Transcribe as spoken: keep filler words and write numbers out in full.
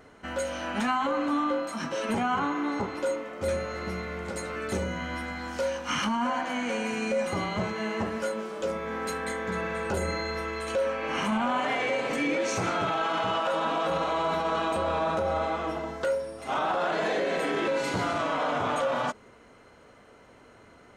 Ramo, Ramo, Hare Hare, Hare Krishna, Hare Krishna.